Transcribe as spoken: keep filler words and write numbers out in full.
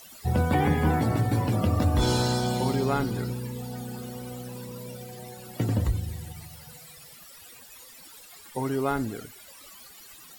Orlando. Orlando.